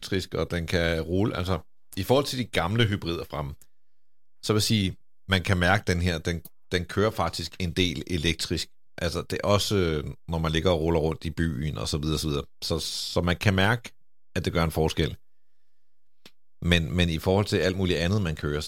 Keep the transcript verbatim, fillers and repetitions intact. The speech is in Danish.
elektrisk, og den kan rulle. Altså, i forhold til de gamle hybrider fremme, så vil sige, man kan mærke, den her, den, den kører faktisk en del elektrisk. Altså, det er også, når man ligger og ruller rundt i byen, og så videre, så videre. Så, så man kan mærke, at det gør en forskel. Men, men i forhold til alt muligt andet, man kører,